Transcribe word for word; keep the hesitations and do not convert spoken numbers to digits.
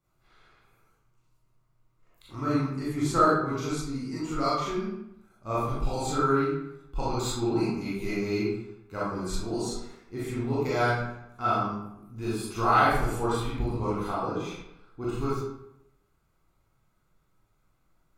I mean, if you start with just the introduction of compulsory public schooling, aka government schools, if you look at um, this drive to force people to go to college, which was